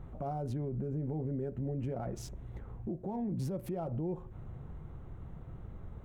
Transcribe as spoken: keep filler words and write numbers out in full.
paz e o desenvolvimento mundiais. O quão desafiador